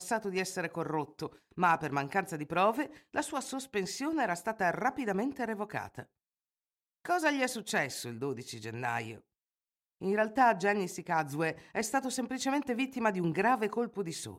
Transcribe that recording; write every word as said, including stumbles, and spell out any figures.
di essere corrotto, ma per mancanza di prove la sua sospensione era stata rapidamente revocata. Cosa gli è successo il dodici gennaio? In realtà Jenny Sikazue è stato semplicemente vittima di un grave colpo di sole.